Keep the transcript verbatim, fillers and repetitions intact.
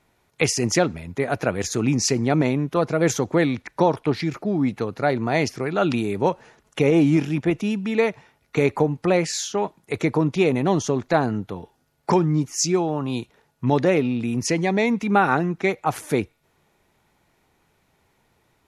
essenzialmente attraverso l'insegnamento, attraverso quel cortocircuito tra il maestro e l'allievo che è irripetibile, che è complesso e che contiene non soltanto cognizioni, modelli, insegnamenti, ma anche affetti.